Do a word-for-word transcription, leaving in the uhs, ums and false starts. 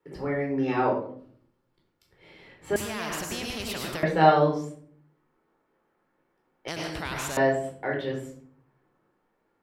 It's wearing me out. So yeah, so being patient with ourselves and the process are just